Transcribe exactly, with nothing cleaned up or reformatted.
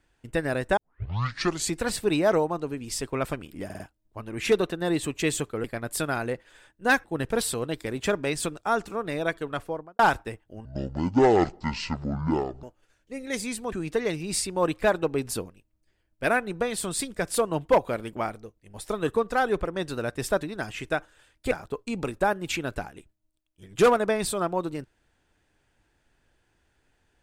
In tenera età Richard si trasferì a Roma, dove visse con la famiglia. Quando riuscì ad ottenere il successo con la nazionale, nacque alcune persone che Richard Benson altro non era che una forma d'arte, un nome d'arte se vogliamo, l'inglesismo più italianissimo Riccardo Benzoni. Per anni Benson si incazzò non poco al riguardo, dimostrando il contrario per mezzo dell'attestato di nascita che ha dato i britannici natali. Il giovane Benson, a modo di